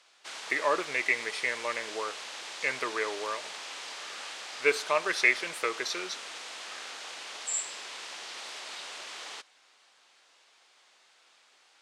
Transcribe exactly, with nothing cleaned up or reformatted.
The art of making machine learning work in the real world. This conversation focuses